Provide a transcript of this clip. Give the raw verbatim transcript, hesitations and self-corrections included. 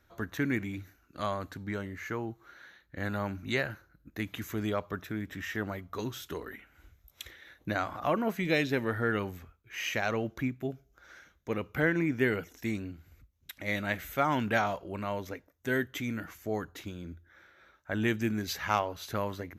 opportunity uh, to be on your show. And um, yeah, thank you for the opportunity to share my ghost story. Now, I don't know if you guys ever heard of shadow people, but apparently they're a thing. And I found out when I was like thirteen or fourteen. I lived in this house till I was like